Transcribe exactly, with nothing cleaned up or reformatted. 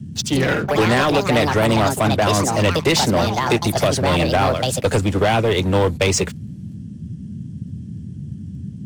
year. We're now looking at draining our fund balance an additional fifty plus million dollars because we'd rather ignore basic